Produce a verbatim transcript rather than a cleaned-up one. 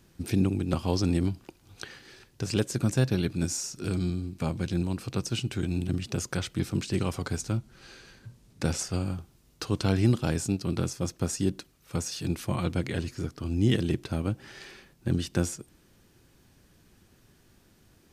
Empfindung mit nach Hause nehme. Das letzte Konzerterlebnis ähm, war bei den Montforter Zwischentönen, nämlich das Gastspiel vom Stehgraf-Orchester. Das war total hinreißend und da ist was passiert, was ich in Vorarlberg ehrlich gesagt noch nie erlebt habe, nämlich dass